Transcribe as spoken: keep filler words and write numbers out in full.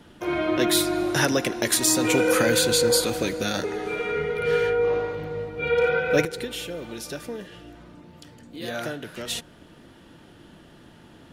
like had like an existential crisis and stuff like that. Like, it's a good show, but it's definitely yeah, kind of depressing.